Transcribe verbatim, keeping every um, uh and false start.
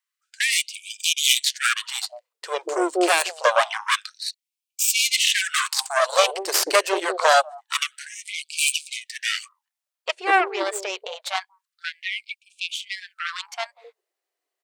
creating immediate strategies to improve cash flow on your rentals. See the show notes for a link to schedule your call and improve your cash flow today. If you're a real estate agent, lender, and practitioner in Burlington,